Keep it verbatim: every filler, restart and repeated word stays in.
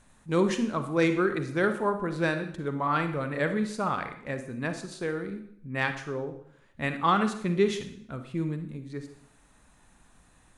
Notion of labor is therefore presented to the mind on every side as the necessary, natural, and honest condition of human existence.